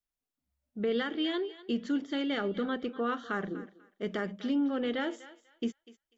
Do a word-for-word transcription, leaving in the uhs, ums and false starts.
Belarrian itzultzaile automatikoa jarri, eta klingoneraz izena eman.